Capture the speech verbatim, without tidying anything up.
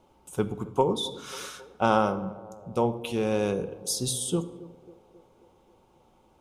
on fait beaucoup de pauses. Euh, donc, euh, c'est sûr